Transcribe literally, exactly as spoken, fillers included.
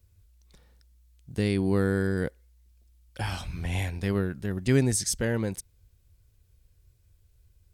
they were, oh man, they were they were doing these experiments.